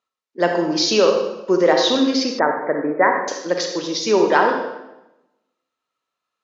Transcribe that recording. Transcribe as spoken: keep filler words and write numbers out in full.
La Comissió podrà sol·licitar als candidats l'exposició oral